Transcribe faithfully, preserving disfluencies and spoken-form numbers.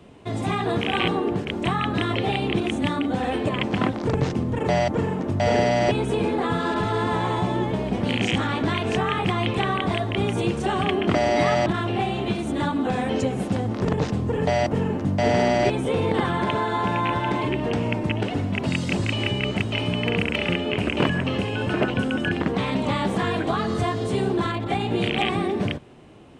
Telephone, dial my baby's number. Got a busy line. Each time I tried, I got a busy tone. Dial my baby's number. Just a busy line.